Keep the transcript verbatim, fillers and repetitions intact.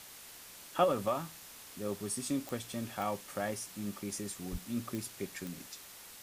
However, the opposition questioned how price increases would increase patronage.